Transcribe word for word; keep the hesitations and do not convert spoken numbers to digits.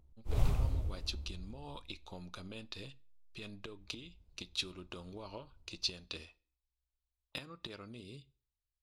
giromo waco gin mo i kom gamente pien doggi kiculo dong woko ki cente. En otiro ni